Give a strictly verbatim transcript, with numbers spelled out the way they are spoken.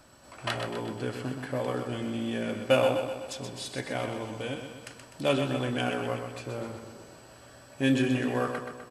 Uh, a little different color than the uh, belt, so it'll stick out a little bit. Doesn't really matter what uh, engine you work